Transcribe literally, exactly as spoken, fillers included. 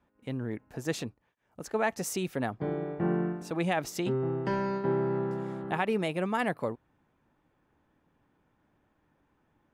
in root position. Let's go back to C for now. So we have C. Now how do you make it a minor chord?